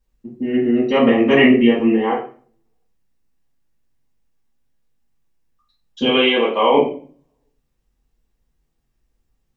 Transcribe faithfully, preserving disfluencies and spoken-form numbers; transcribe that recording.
हम्म हम्म, क्या भयंकर हिंट दिया तुमने यार। चलो ये बताओ।